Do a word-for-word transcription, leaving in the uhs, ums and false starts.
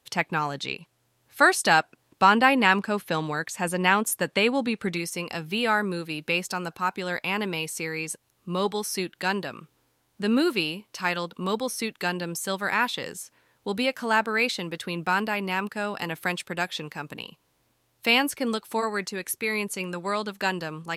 technology. First up, Bandai Namco Filmworks has announced that they will be producing a V R movie based on the popular anime series Mobile Suit Gundam. The movie, titled Mobile Suit Gundam Silver Ashes, will be a collaboration between Bandai Namco and a French production company. Fans can look forward to experiencing the world of Gundam like